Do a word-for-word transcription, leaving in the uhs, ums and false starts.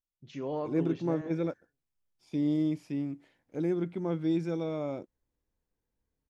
De Eu lembro que óculos, uma vez né? ela. Sim, sim. Eu lembro que uma vez ela